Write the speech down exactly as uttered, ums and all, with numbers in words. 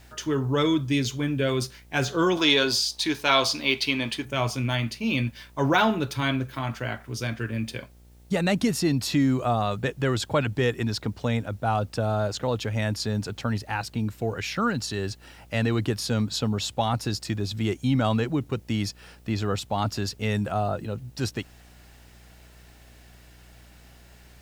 to erode these windows as early as two thousand eighteen and two thousand nineteen, around the time the contract was entered into. Yeah, and that gets into, uh, there was quite a bit in this complaint about uh, Scarlett Johansson's attorneys asking for assurances, and they would get some some responses to this via email, and they would put these these responses in, uh, you know, just the